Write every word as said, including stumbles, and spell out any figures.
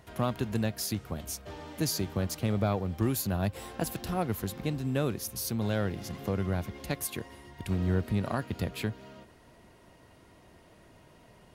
prompted the next sequence. This sequence came about when Bruce and I, as photographers, began to notice the similarities in photographic texture between European architecture